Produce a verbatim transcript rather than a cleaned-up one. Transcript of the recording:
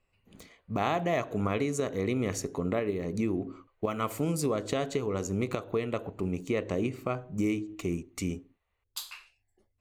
Baada ya kumaliza elimu ya sekondari ya juu, wanafunzi wachache hulazimika kwenda kutumikia taifa J K T.